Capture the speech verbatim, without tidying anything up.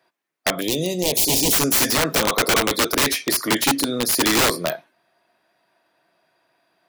Обвинение в связи с инцидентом, о котором идет речь, исключительно серьезное.